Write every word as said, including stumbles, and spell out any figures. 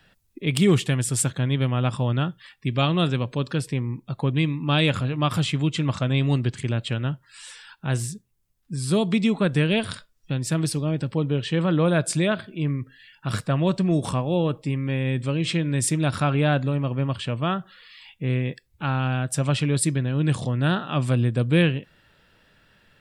הגיעו שנים עשר שחקנים במהלך העונה, דיברנו על זה בפודקאסטים הקודמים, מה החשיבות של מחנה אימון בתחילת שנה, אז זו בדיוק הדרך, ואני שם בסוגריים את הפועל באר שבע, לא להצליח עם החתמות מאוחרות, עם דברים שנעשים לאחר יד, לא עם הרבה מחשבה. הצבא של יוסי בניון נכונה, אבל לדבר